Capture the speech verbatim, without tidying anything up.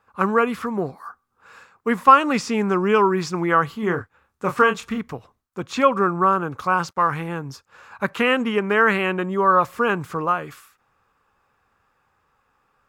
I'm ready for more. We've finally seen the real reason we are here, the French people. The children run and clasp our hands, a candy in their hand, and you are a friend for life.